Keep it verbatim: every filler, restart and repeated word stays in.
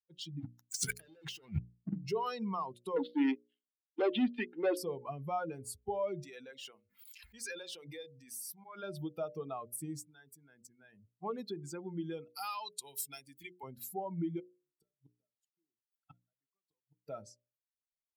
election join mouth talk say logistics mess up and violence spoil di election. Dis election get di smallest voter turnout since nineteen ninety-nine. Only twenty-seven million out of ninety-three point four million voters.